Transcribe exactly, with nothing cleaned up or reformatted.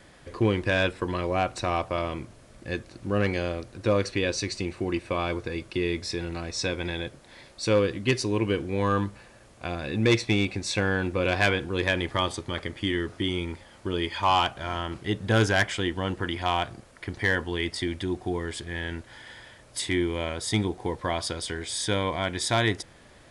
cooling pad for my laptop. Um, it's running a Dell X P S sixteen forty-five with eight gigs and an i seven in it, so it gets a little bit warm. Uh, it makes me concerned, but I haven't really had any problems with my computer being really hot. Um, it does actually run pretty hot comparably to dual cores and to uh, single core processors, so I decided to